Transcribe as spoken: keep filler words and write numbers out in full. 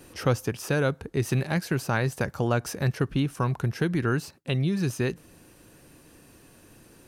Trusted Setup is an exercise that collects entropy from contributors and uses it